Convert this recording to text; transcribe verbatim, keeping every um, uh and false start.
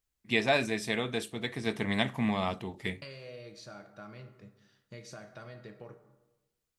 Empieza desde cero después de que se termina el comodato, ¿o qué? Exactamente, exactamente.